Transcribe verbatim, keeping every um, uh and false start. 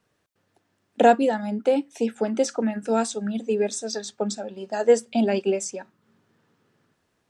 Rápidamente, Cifuentes comenzó a asumir diversas responsabilidades en la Iglesia.